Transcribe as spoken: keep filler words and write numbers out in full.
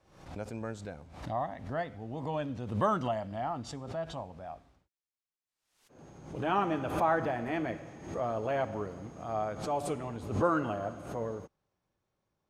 Nothing burns down. All right, great. Well, we'll go into the burn lab now and see what that's all about. Well, now I'm in the fire dynamic uh, lab room. Uh, it's also known as the burn lab for